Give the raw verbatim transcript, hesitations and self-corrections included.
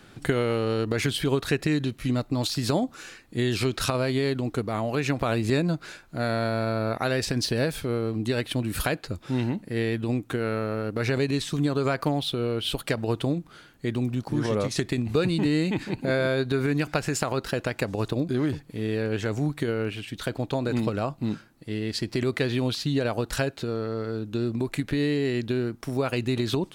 Que, bah, je suis retraité depuis maintenant six ans et je travaillais donc bah, en région parisienne euh, à la S N C F, euh, direction du fret. Mmh. Et donc euh, bah, j'avais des souvenirs de vacances euh, sur Cap-Breton. Et donc du coup, et j'ai voilà. dit que c'était une bonne idée euh, de venir passer sa retraite à Cap-Breton. Et, oui. et euh, j'avoue que je suis très content d'être mmh. là. Mmh. Et c'était l'occasion aussi à la retraite euh, de m'occuper et de pouvoir aider les autres.